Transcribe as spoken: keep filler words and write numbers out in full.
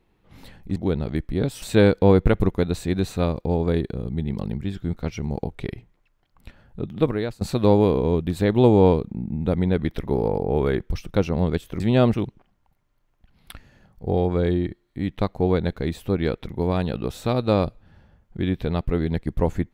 izbuje na V P S, se ovaj, preporuka je da se ide sa ovaj, minimalnim rizikom i kažemo ok. Dobro, ja sam sad ovo disablovao da mi ne bi trgovao, ovaj, pošto kažem on već trgovao. Izvinjavam se. Ovaj, I tako ovo je neka istorija trgovanja do sada. Vidite, napravi neki profit